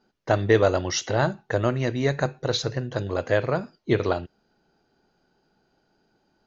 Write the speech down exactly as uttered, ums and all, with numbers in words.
També va demostrar que no n'hi havia cap precedent d'Anglaterra, Irlanda.